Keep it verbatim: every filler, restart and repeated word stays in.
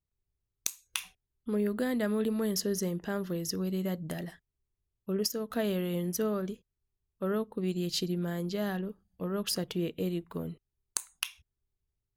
Mu Uganda mulimu ensozi empanvu eziwerera ddala. Olusooka ye Rwenzori, olwokubiri ye Kilimanjaro, olwokusatu ye Elgon.